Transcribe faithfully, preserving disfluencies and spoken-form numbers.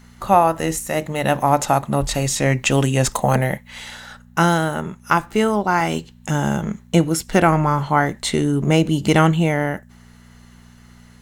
call this segment of All Talk No Chaser Julia's Corner. Um, I feel like um, it was put on my heart to maybe get on here